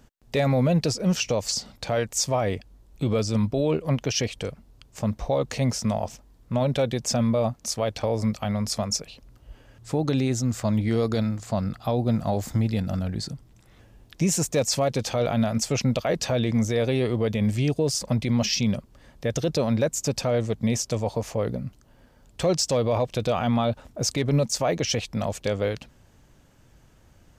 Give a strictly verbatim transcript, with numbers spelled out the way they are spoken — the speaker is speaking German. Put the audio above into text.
Der Moment des Impfstoffs, Teil zwei, über Symbol und Geschichte, von Paul Kingsnorth, neunter Dezember zweitausendeinundzwanzig. Vorgelesen von Jürgen von Augen auf Medienanalyse. Dies ist der zweite Teil einer inzwischen dreiteiligen Serie über den Virus und die Maschine. Der dritte und letzte Teil wird nächste Woche folgen. Tolstoi behauptete einmal, es gebe nur zwei Geschichten auf der Welt.